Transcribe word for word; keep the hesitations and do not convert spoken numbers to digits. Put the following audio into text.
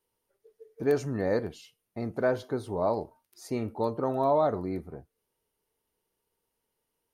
Três mulheres, em traje casual, se encontram ao ar livre.